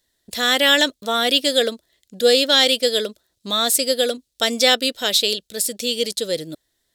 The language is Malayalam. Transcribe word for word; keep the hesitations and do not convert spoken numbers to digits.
ധാരാളം വാരികകളും ദ്വൈവാരികകളും മാസികകളും പഞ്ചാബി ഭാഷയിൽ പ്രസിദ്ധീകരിച്ചുവരുന്നു.